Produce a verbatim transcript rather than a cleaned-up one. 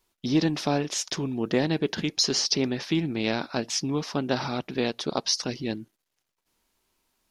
Jedenfalls tun moderne Betriebssysteme viel mehr, als nur von der Hardware zu abstrahieren.